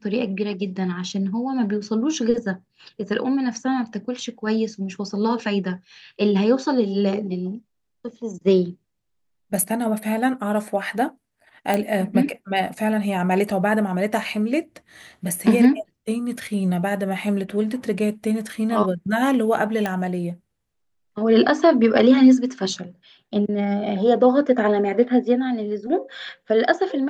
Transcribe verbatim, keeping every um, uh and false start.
بطريقة كبيرة جدا عشان هو ما بيوصلوش غذاء. إذا الأم نفسها ما بتاكلش كويس ومش واصلها فايدة، اللي هيوصل لل- للطفل ازاي؟ بس انا فعلا اعرف واحده قال- آه، مهم. مك- ما- فعلا هي عملتها، وبعد ما عملتها حملت. بس هي مهم. رجعت تاني تخينه، بعد ما حملت ولدت رجعت تاني تخينه اه، لوزنها اللي هو قبل العمليه. هو للأسف بيبقى ليها نسبة فشل، إن هي ضغطت على معدتها زيادة عن اللزوم، فللأسف